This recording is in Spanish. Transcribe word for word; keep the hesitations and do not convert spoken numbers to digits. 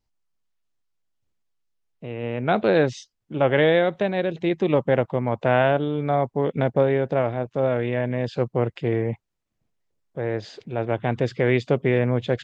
Eh, no, pues logré obtener el título, pero como tal no, pu- no he podido trabajar todavía en eso porque pues las vacantes que he visto piden mucha